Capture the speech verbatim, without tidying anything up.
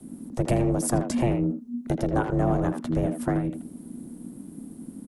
The game was so tame, it did not know enough to be afraid.